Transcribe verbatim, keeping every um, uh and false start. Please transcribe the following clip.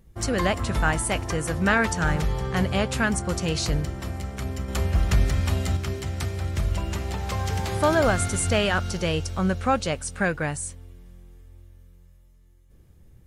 to electrify sectors of maritime and air transportation. Follow us to stay up to date on the project's progress.